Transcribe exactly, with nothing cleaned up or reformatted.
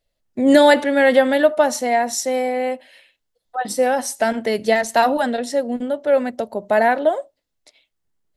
No, el primero ya me lo pasé hace, hace bastante. Ya estaba jugando el segundo, pero me tocó pararlo.